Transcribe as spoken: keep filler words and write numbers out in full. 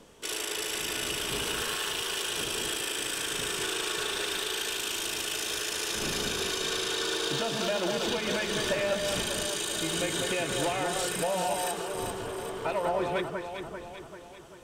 It doesn't matter which way you make the tabs. You can make the tabs large, small. I don't always make